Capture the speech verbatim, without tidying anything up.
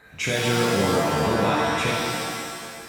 Treasure or robot chick.